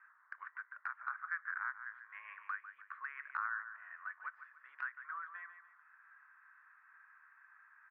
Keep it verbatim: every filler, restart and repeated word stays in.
with the I, I forgot the actor's name, but he played Iron Man. Like, what's he like? You know his name?